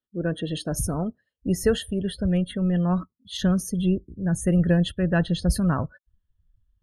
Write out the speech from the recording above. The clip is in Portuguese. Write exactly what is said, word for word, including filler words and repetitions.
durante a gestação e seus filhos também tinham menor chance de nascerem grandes para a idade gestacional.